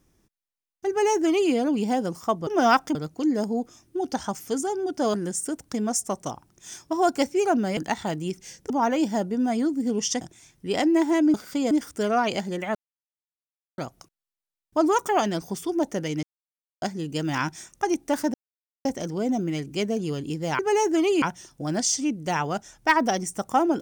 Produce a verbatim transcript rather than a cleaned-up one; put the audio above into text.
البلاذني يروي هذا الخبر ثم يعقب كله متحفظا متولي الصدق ما استطاع، وهو كثيرا ما يروي الأحاديث تب عليها بما يظهر الشك لأنها من خيام اختراع أهل العراق. والواقع أن الخصومة بين أهل الجماعة قد اتخذت ألوانا من الجدل والإذاعة البلاذنية ونشر الدعوة بعد أن استقام